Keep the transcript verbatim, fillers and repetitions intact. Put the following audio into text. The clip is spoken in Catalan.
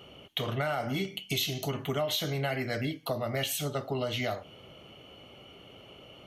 Tornà a Vic i s'incorporà al Seminari de Vic com a mestre de col·legial.